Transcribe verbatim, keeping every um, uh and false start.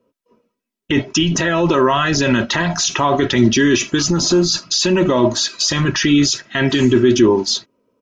It detailed a rise in attacks targeting Jewish businesses, synagogues, cemeteries, and individuals.